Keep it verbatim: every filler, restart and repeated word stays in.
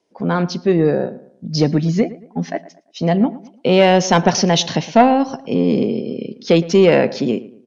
qu'on a un petit peu euh, diabolisé, en fait, finalement. Et euh, c'est un personnage très fort et qui a été, euh, qui est